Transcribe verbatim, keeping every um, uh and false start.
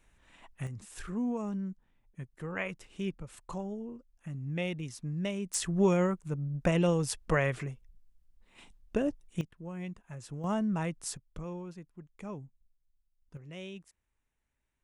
and threw on a great heap of coal and made his mates work the bellows bravely. But it went as one might suppose it would go. The legs